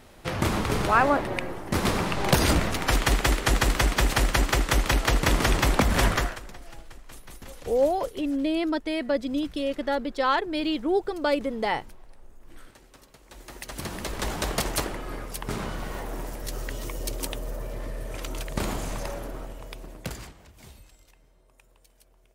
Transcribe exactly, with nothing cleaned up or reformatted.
Why would... ओ इन्ने मते बजनी केक दा विचार मेरी रूह कंबाई दिंदा ऐ।